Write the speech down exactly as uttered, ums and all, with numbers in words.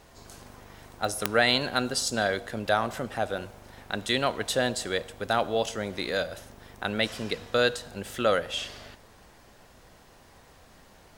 As the rain and the snow come down from heaven and do not return to it without watering the earth and making it bud and flourish,